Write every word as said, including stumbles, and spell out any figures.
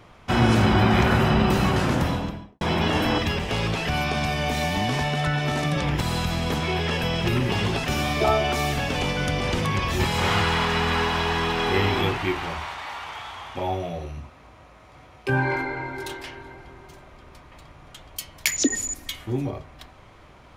People. Boom. Fuma.